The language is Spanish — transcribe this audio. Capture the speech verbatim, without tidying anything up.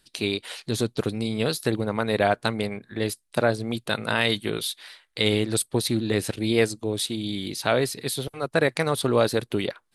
que los otros niños de alguna manera también les transmitan a ellos eh, los posibles riesgos y, ¿sabes? Eso es una tarea que no solo va a ser tuya.